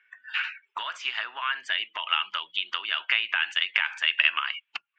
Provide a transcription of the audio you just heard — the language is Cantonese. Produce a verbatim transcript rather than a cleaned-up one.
嗰次喺灣仔博覽道見到有雞蛋仔格仔餅賣。